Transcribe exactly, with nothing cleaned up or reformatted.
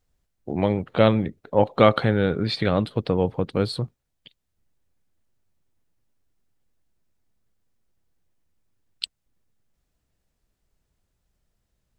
wo man gar nicht, auch gar keine richtige Antwort darauf hat, weißt du?